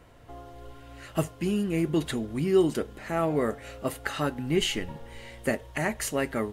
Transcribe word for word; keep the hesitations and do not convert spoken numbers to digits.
of being able to wield a power of cognition that acts like a